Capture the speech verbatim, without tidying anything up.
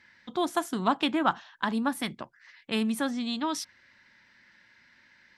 ことを指すわけではありませんと。えー、ミソジニの